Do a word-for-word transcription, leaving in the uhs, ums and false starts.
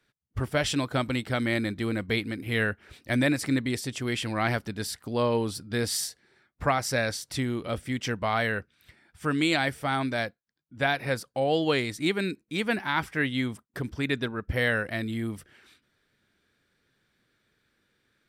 professional company come in and do an abatement here, and then it's going to be a situation where I have to disclose this process to a future buyer. For me, I found that that has always, even even after you've completed the repair and you've